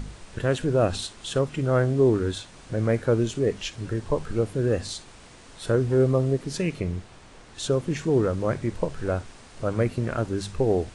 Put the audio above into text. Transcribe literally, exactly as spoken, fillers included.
But as with us, self-denying rulers may make others rich and be popular for this, so here among the Kosekin, a selfish ruler might be popular by making others poor.